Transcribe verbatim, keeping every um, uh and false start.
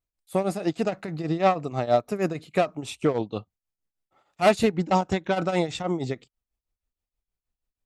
Sonra sen iki dakika geriye aldın hayatı ve dakika altmış iki oldu. Her şey bir daha tekrardan yaşanmayacak.